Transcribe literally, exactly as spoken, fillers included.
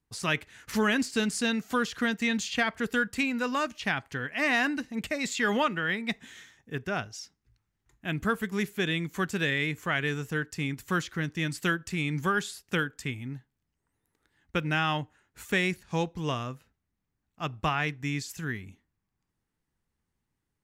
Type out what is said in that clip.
It's like, for instance, in First Corinthians chapter thirteen, the love chapter. And, in case you're wondering, it does. And perfectly fitting for today, Friday the thirteenth, First Corinthians thirteen, verse thirteen. But now, faith, hope, love, abide these three.